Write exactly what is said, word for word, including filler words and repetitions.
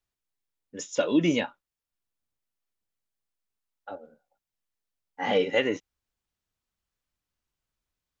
Lịch sử đi nhỉ? Ừ. Hay, thế thì